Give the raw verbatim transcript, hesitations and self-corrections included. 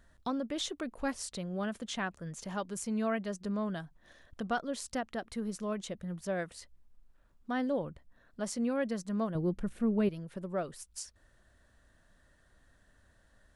On the bishop requesting one of the chaplains to help the Signora Desdemona, the butler stepped up to his lordship and observed, "My lord, La Signora Desdemona will prefer waiting for the roasts."